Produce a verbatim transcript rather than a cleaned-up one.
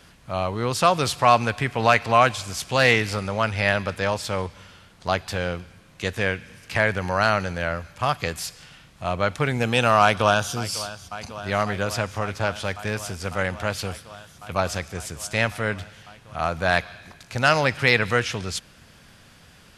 Uh, we will solve this problem that people like large displays on the one hand, but they also like to get their, carry them around in their pockets uh, by putting them in our eyeglasses. Eyeglass, eyeglass, the Army does have prototypes like this. It's a very impressive device like this at Stanford uh, that can not only create a virtual display,